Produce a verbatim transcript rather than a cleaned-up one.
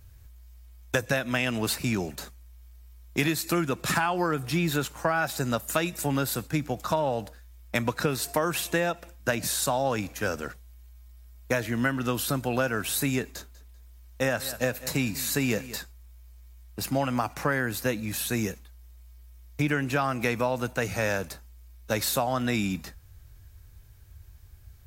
that that man was healed. It is through the power of Jesus Christ and the faithfulness of people called, and because first step, they saw each other. Guys, you remember those simple letters, see it, S, F, T, see it. This morning my prayer is that you see it. Peter and John gave all that they had. They saw a need.